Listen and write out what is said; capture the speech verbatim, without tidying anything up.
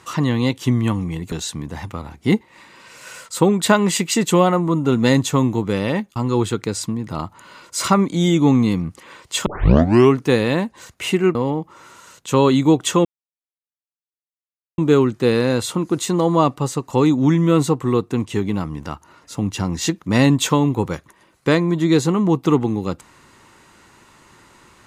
한영의 김영미 였습니다. 해바라기. 송창식 씨 좋아하는 분들 맨 처음 고백 반가우셨겠습니다. 삼이이공 님 처음 배울 때 피를 저 이 곡 처음 배울 때 손끝이 너무 아파서 거의 울면서 불렀던 기억이 납니다. 송창식 맨 처음 고백. 백뮤직에서는 못 들어본 것 같아요.